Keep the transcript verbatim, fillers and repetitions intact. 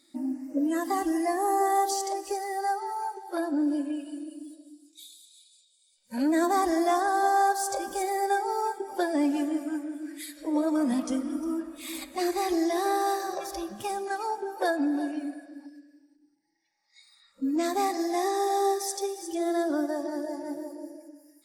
Now that love's taken over me, now that love's taken over you, what will I do? Now that love's taken over me, now that love's taken over.